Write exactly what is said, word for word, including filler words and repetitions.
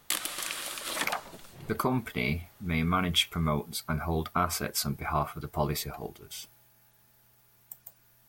The company may manage, promote, and hold assets on behalf of the policyholders.